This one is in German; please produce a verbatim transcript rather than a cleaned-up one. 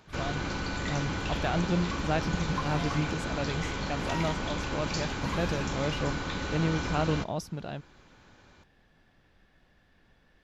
Ähm, auf der anderen Seite der Garage sieht es allerdings ganz anders aus. Dort herrscht komplette Enttäuschung. Danny Ricciardo und Austin mit einem